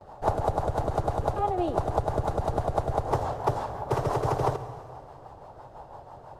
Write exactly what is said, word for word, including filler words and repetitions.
Enemy!